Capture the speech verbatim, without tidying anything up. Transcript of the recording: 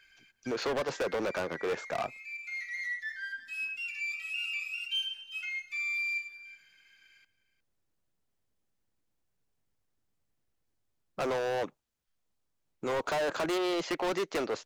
相場としてはどんな感覚ですか？あの、の仮に思考実験とし